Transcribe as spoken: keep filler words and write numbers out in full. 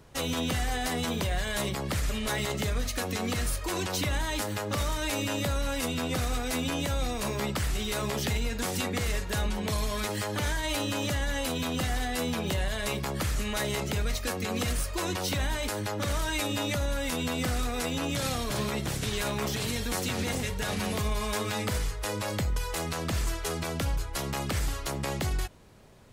Ай-яй-яй, моя девочка, ты не скучай. Ой-ой-ой-ой, я уже еду к тебе домой. Ай-яй-яй-яй, моя девочка, ты не скучай. Ой-ой-ой-ой, я уже еду к тебе домой.